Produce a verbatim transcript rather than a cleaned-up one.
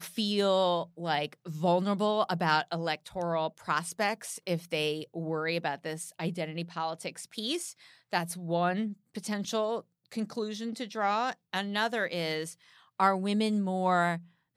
feel like vulnerable about electoral prospects if they worry about this identity politics piece. That's one potential conclusion to draw. Another is, are women more